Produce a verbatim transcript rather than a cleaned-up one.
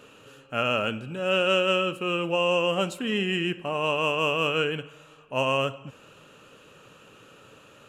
and never once repine on